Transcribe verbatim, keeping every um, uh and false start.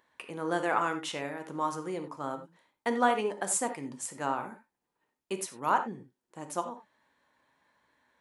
in a leather armchair at the Mausoleum Club and lighting a second cigar. It's rotten, that's all.